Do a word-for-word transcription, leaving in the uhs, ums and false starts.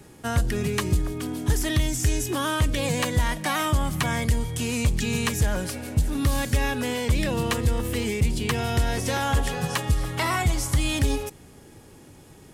Hustling since Monday, like I won't find no kid Jesus. Mother Mary, oh no fear, Jesus.